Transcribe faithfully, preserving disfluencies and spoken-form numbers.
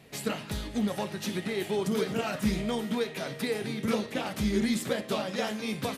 Una volta ci vedevo due prati, non due cantieri bloccati rispetto agli anni.